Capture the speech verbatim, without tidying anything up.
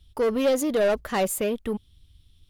কবিৰাজী দৰৱ খাইছে তুম